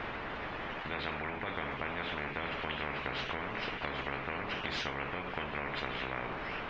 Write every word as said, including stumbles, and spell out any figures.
Desenvolupa campanyes militars contra els gascons, els bretons i sobretot contra els eslaus.